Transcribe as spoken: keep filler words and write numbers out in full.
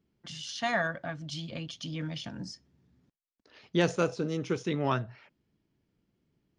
share of G H G emissions? Yes, that's an interesting one.